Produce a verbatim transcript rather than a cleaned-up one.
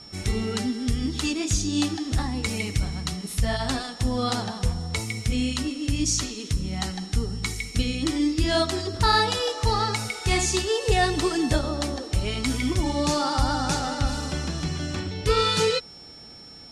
迄个心爱的梦三歌，你是嫌阮面容歹看，也是嫌阮路缘